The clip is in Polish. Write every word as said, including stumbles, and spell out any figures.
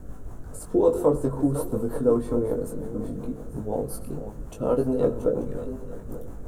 Z półotwartych ust wychylał się język Guziki, wąski, czarny jak węgiel.